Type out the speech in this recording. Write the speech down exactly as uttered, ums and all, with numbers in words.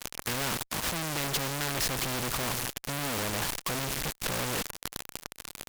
fonda il giornale satirico Nuvole con il pittore